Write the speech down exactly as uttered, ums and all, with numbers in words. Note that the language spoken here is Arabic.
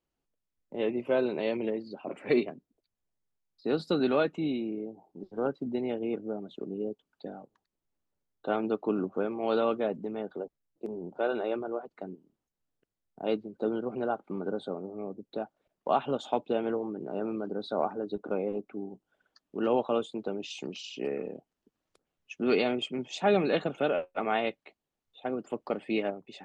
هي دي فعلا ايام العز حرفيا. بس يا اسطى دلوقتي، دلوقتي الدنيا غير بقى، مسؤوليات وبتاع الكلام ده كله، فاهم؟ هو ده وجع الدماغ. لكن فعلا ايامها الواحد كان عادي، انت بنروح نلعب في المدرسة ونروح نقعد بتاع، واحلى صحاب تعملهم من ايام المدرسة، واحلى ذكريات و... واللي هو خلاص انت مش مش مش بتبقى- يعني مش مفيش حاجة من الاخر فارقة معاك، مفيش حاجة بتفكر فيها، مفيش